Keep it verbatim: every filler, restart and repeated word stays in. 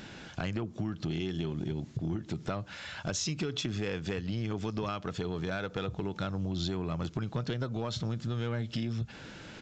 Ainda eu curto ele, eu, eu curto e tal. Assim que eu tiver velhinho, eu vou doar para a Ferroviária para ela colocar no museu lá. Mas por enquanto eu ainda gosto muito do meu arquivo.